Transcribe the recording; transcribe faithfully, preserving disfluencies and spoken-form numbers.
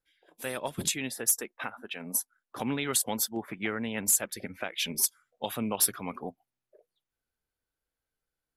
They are opportunistic pathogens, commonly responsible for urinary and septic infections, often nosocomial.